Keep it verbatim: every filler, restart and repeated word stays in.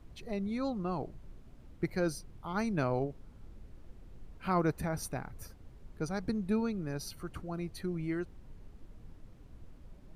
and you'll know, because I know how to test that, because I've been doing this for twenty-two years.